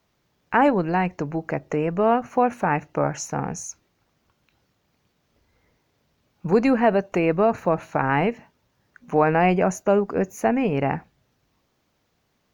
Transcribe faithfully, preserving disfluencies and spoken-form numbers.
I would like to book a table for five persons. Would you have a table for five? Volna egy asztaluk öt személyre?